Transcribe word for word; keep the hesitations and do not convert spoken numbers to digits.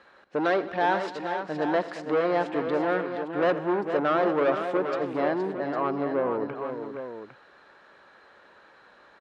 The night passed, and the next day after dinner, Red Ruth and I were afoot again and on the road.